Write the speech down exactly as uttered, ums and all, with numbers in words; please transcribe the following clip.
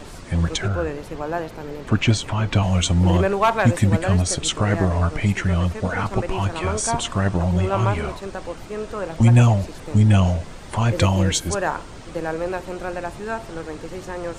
In return, for just five dollars a month, you can become a subscriber on our Patreon or Apple Podcast subscriber-only audio. We know, we know, five dollars is... de la almendra central de la ciudad, en los veintiséis años